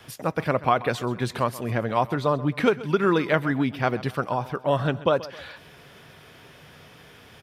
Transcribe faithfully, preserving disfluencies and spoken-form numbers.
it's not the kind of podcast where we're just constantly having authors on. We could literally every week have a different author on, but